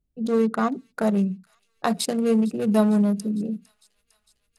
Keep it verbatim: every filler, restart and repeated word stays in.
जो ये काम करे। एक्शन लेने के लिए दम होना चाहिए।